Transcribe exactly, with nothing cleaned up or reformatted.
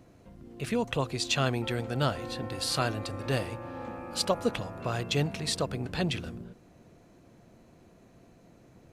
If your clock is chiming during the night and is silent in the day, stop the clock by gently stopping the pendulum